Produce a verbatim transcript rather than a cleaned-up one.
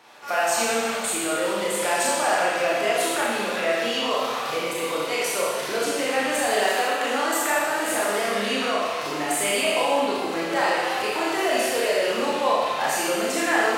Sino de un descanso para replantear su camino creativo. En este contexto, los integrantes adelantaron que no descartan desarrollar un libro, una serie o un documental que cuente la historia del grupo. Así lo mencionaron